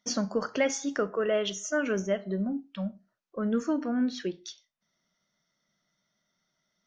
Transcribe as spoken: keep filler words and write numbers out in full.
Son cours classique au collège Saint-Joseph de Moncton, au Nouveau-Brunswick.